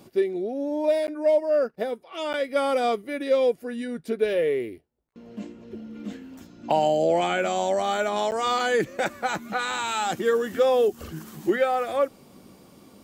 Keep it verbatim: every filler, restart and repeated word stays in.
thing Land Rover, have I got a video for you today. All right, all right, all right. Here we go. We got to